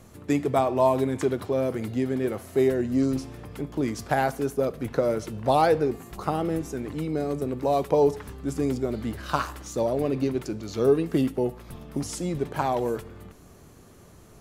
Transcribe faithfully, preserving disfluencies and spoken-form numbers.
think about logging into the club and giving it a fair use, then please pass this up, because by the comments and the emails and the blog posts, this thing is going to be hot. So I want to give it to deserving people who see the power